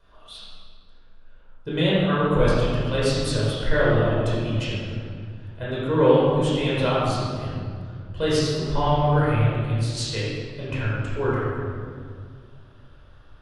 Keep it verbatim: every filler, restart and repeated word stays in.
The men are requested to place themselves parallel to each other, and the girl, who stands opposite them, places the palm of her hand against the stake and turns toward her.